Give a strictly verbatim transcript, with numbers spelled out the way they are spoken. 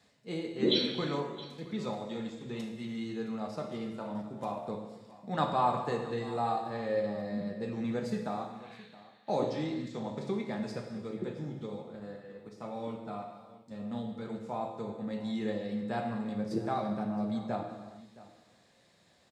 E eh, in quell'episodio gli studenti dell'Università Sapienza avevano occupato una parte della, eh, dell'università. Oggi, insomma, questo weekend si è appunto ripetuto, eh, questa volta eh, non per un fatto, come dire, interno all'università o interno alla vita